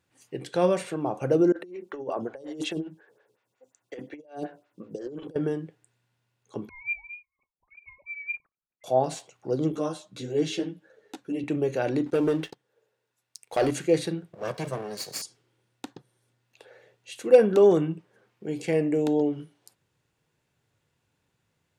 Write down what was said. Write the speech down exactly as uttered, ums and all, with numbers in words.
It covers from affordability to amortization, A P I, balloon payment, cost, closing cost, duration. We need to make early payment, qualification, matter analysis. Student loan, we can do